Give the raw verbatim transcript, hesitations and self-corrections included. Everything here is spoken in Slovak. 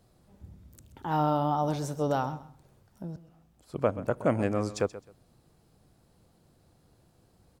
Uh, ale že sa to dá. Super, ďakujem hneď na začiatku.